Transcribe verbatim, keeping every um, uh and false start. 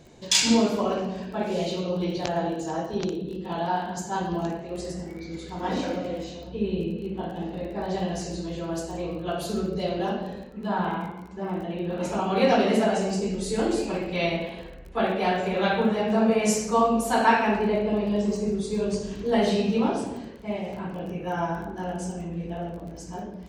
molt fort perquè hi hagi un dobletge realitzat i que ara estan molt actius i estan més que mai. I per tant crec que les generacions més joves tenim l'absolut deure de mantenir aquesta memòria també des de les institucions perquè perquè el que recordem també és com s'ataquen directament les institucions legítimes a partir de l'ensenyament militar del cop d'estat.